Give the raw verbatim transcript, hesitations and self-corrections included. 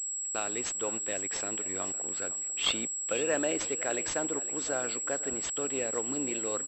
l-a ales domn pe Alexandru Ioan Cuza și părerea mea este că Alexandru Cuza a jucat în istoria românilor